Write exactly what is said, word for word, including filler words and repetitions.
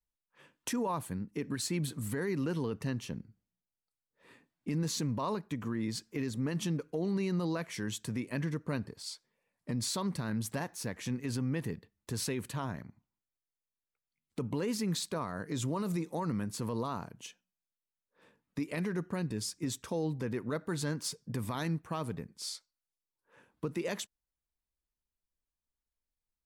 Too often, it receives very little attention. In the symbolic degrees, it is mentioned only in the lectures to the entered apprentice, and sometimes that section is omitted to save time. The blazing star is one of the ornaments of a lodge. The entered apprentice is told that it represents divine providence, but the expert